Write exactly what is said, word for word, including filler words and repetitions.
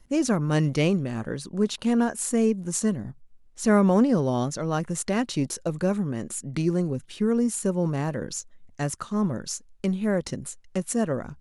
These are mundane matters which cannot save the sinner. Ceremonial laws are like the statutes of governments dealing with purely civil matters, as commerce, inheritance, et cetera.